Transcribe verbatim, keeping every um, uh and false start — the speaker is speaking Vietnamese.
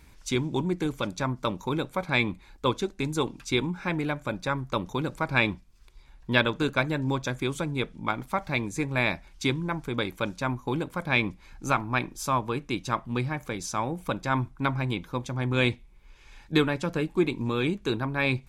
chiếm bốn mươi tư phần trăm tổng khối lượng phát hành, tổ chức tín dụng chiếm hai mươi lăm phần trăm tổng khối lượng phát hành. Nhà đầu tư cá nhân mua trái phiếu doanh nghiệp bán phát hành riêng lẻ chiếm năm phẩy bảy phần trăm khối lượng phát hành, giảm mạnh so với tỷ trọng mười hai phẩy sáu phần trăm năm hai nghìn không trăm hai mươi. Điều này cho thấy quy định mới từ năm nay